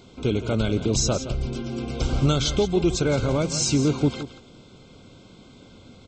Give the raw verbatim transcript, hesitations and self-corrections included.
Телеканале Белсат. На што будуць рэагаваць сілы хуткай